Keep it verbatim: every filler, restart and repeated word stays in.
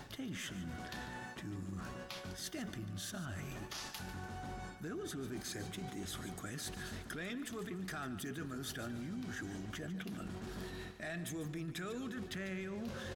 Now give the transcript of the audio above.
to step inside. Those who have accepted this request claim to have encountered a most unusual gentleman, and to have been told a tale